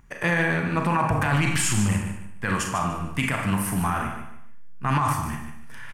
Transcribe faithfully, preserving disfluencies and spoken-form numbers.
ε, να τον αποκαλύψουμε, τέλος πάντων, τι καπνοφουμάρει, να μάθουμε.